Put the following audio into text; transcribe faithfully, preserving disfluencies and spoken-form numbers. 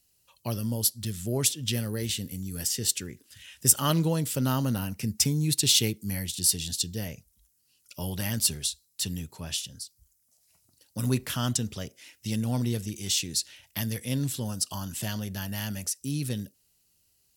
are the most divorced generation in U S history. This ongoing phenomenon continues to shape marriage decisions today. Old answers to new questions. When we contemplate the enormity of the issues and their influence on family dynamics, even